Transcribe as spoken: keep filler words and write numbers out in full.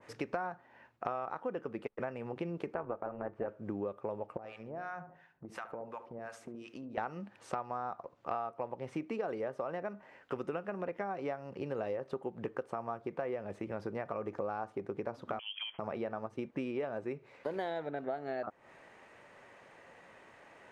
kita uh, aku ada kepikiran nih, mungkin kita bakal ngajak dua kelompok lainnya, bisa kelompoknya si Ian sama uh, kelompoknya Siti kali ya. Soalnya kan kebetulan kan mereka yang inilah ya, cukup deket sama kita ya nggak sih? Maksudnya kalau di kelas gitu kita suka sama Ian sama Siti ya nggak sih? Benar, benar banget.